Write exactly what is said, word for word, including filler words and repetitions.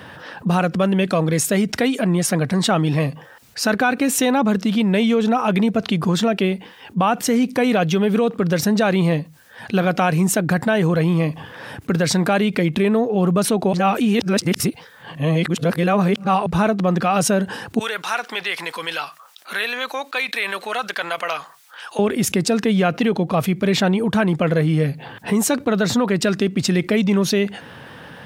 भारत बंद में कांग्रेस सहित कई अन्य संगठन शामिल हैं। सरकार के सेना भर्ती की नई योजना अग्निपथ की घोषणा के बाद से ही कई राज्यों में विरोध प्रदर्शन जारी हैं। लगातार हिंसक घटनाएं हो रही हैं। प्रदर्शनकारी कई ट्रेनों और बसों को भारत बंद का असर पूरे भारत में देखने को मिला। रेलवे को कई ट्रेनों को रद्द करना पड़ा और इसके चलते यात्रियों को काफी परेशानी उठानी पड़ रही है। हिंसक प्रदर्शनों के चलते पिछले कई दिनों से